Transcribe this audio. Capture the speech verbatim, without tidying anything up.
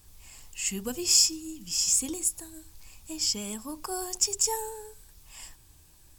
Je bois Vichy, Vichy Célestin, est cher au quotidien.